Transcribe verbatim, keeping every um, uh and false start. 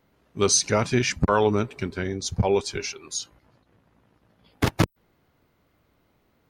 The Scottish Parliament contains politicians.